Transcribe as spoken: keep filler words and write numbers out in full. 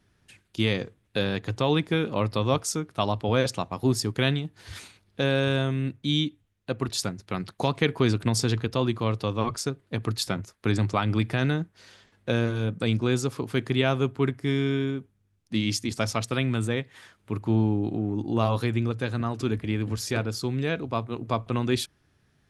que é a católica, a ortodoxa, que está lá para o oeste, lá para a Rússia, a Ucrânia, um, e a protestante. Pronto, qualquer coisa que não seja católica ou ortodoxa é protestante. Por exemplo, a anglicana, uh, a inglesa, foi, foi criada porque... E isto, isto é só estranho, mas é porque o, o, lá o rei de Inglaterra na altura queria divorciar a sua mulher, o Papa, o Papa não deixou.